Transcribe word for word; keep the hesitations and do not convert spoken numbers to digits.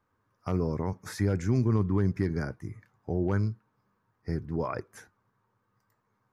A loro si aggiungono due impiegati, Owen e Dwight.